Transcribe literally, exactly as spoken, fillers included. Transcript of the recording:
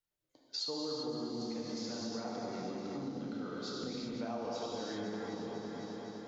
Solar balloons can descend rapidly when cooling occurs, making ballast very important.